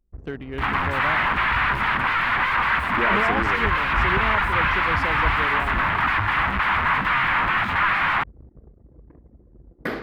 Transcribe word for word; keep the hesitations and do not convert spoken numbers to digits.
thirty years before that. Yeah, I mean, absolutely. Humans, so we don't have to like trip ourselves up later on.